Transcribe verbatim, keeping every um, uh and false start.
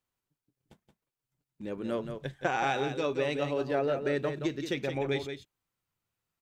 Never know. All right, let's go, man. Ain't gonna hold y'all up, man. Don't forget to check that motivation.